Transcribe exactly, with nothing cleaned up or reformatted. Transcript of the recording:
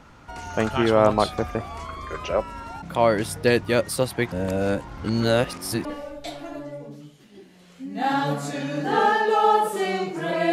Thank nice you, uh, Mike fifty. Good job. Car is dead, yeah, suspect. Uh, next. Now to the Lord sing praise.